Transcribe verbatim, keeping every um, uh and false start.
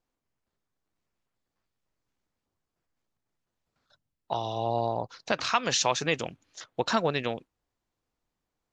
哦，但他们烧是那种，我看过那种